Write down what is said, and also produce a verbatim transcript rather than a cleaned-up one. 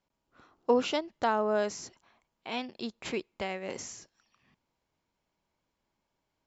Ocean Towers and Ettrick Terrace